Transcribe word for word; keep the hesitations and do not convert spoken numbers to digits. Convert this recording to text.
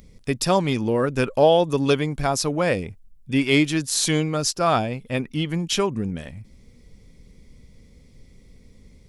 They tell me, Lord, that all the living pass away. The aged soon must die, and even children may.